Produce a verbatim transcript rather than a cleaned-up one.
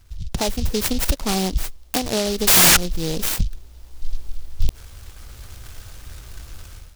presentations to clients, and early design reviews.